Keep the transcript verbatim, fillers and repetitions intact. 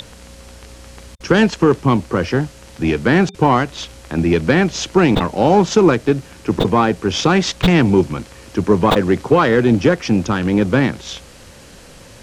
Transfer pump pressure, the advanced parts, and the advanced spring are all selected to provide precise cam movement, to provide required injection timing advance.